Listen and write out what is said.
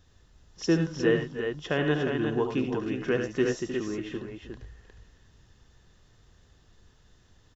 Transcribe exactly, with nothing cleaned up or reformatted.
Since then, China has been working to redress this situation.